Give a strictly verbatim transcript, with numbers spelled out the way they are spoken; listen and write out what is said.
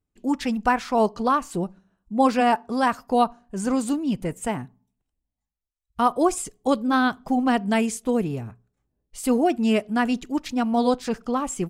Учень першого класу може легко зрозуміти це. А ось одна кумедна історія. Сьогодні навіть учням молодших класів